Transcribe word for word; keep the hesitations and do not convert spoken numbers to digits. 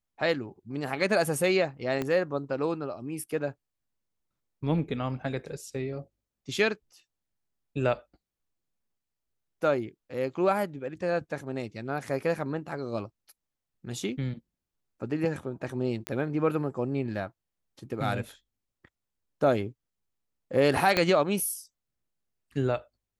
حلو، من الحاجات الاساسيه يعني زي البنطلون القميص كده. ممكن اه من حاجات أساسية. تيشيرت. لا. طيب آه، كل واحد بيبقى ليه ثلاث تخمينات، يعني انا خ- كده خمنت حاجه غلط. ماشي. مم. فاضل لي تخ- تخمينين، تمام، دي برضو من قوانين اللعب عشان تبقى عارف. ماشي. طيب آه، الحاجه دي قميص. لا.